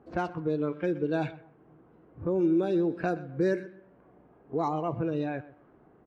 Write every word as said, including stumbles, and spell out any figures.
يستقبل القبلة ثم يكبر، وعرفنا يا